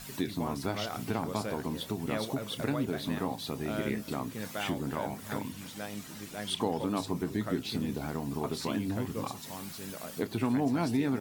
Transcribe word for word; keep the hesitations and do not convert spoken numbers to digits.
Det som var värst drabbat av de stora skogsbränder som rasade i Grekland tjugo arton. Skadorna på bebyggelsen i det här området var enorma. Eftersom många lever